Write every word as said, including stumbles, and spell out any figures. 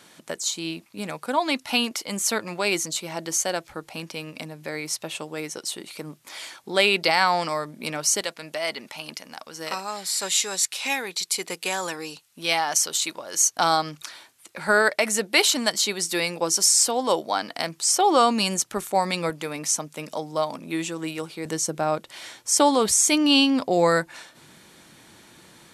that she, you know, could only paint in certain ways, and she had to set up her painting in a very special way so she can lay down or, you know, sit up in bed and paint, and that was it. Oh, so she was carried to the gallery. Yeah, so she was. Um, her exhibition that she was doing was a solo one, and solo means performing or doing something alone. Usually you'll hear this about solo singing or